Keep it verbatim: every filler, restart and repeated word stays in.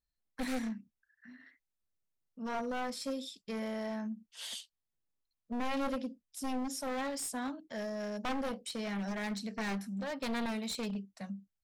Vallahi şey, eee, nerelere gittiğimi sorarsan, eee, ben de hep şey yani öğrencilik hayatımda genel öyle şey gittim.